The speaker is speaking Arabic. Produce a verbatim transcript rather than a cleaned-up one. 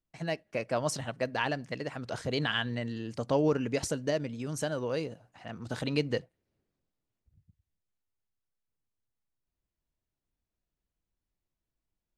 احنا ك- كمصر، احنا بجد عالم ثالث، احنا متاخرين عن التطور اللي بيحصل ده مليون سنه ضوئيه، احنا متاخرين جدا.